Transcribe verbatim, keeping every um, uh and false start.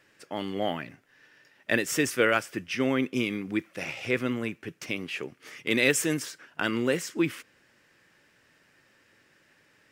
online. And it says for us to join in with the heavenly potential. In essence, unless we